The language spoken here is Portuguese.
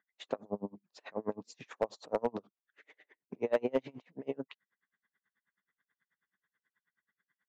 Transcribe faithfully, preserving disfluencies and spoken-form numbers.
estavam realmente se esforçando. E aí a gente meio que